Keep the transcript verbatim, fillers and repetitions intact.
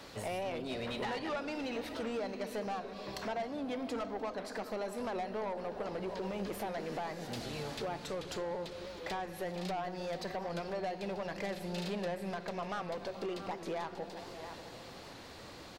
Eh, unajua mimi nilifikiria nikasema mara nyingi mtu unapokuwa katika swala zima la ndoa unakuwa na majukumu mengi sana nyumbani. Ndiyo. Watoto, kazi za nyumbani, hata kama unamlea lakini kuna kazi nyingine lazima kama mama utakule ipati yako.